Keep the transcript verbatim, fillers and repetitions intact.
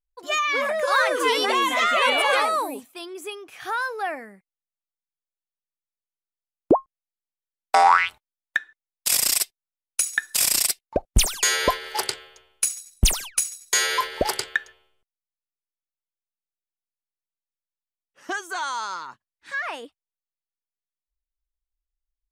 Yeah! Come on, team! Let's go! Everything's in color. Huzzah! Hi!